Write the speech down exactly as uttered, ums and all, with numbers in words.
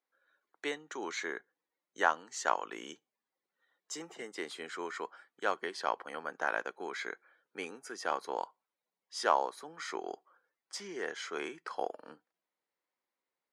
编著是杨小黎。今天建勋叔叔要给小朋友们带来的故事名字叫做《小松鼠借水桶》。